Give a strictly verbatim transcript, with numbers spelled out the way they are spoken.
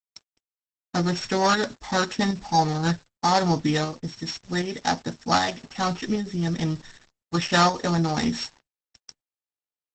A restored Parton-Palmer automobile is displayed at the Flagg Township Museum in Rochelle, Illinois.